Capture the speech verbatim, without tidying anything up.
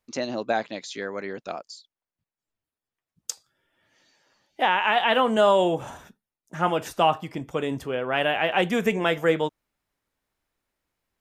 Tannehill back next year. What are your thoughts? Yeah, I, I don't know how much stock you can put into it, right? I, I do think Mike Vrabel